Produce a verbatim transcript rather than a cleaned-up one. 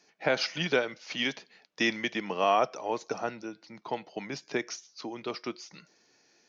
Herr Schlyter empfiehlt, den mit dem Rat ausgehandelten Kompromisstext zu unterstützen.